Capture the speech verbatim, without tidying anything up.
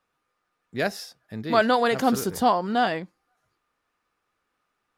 Yes, indeed. Well, not when it Absolutely. comes to Tom, no.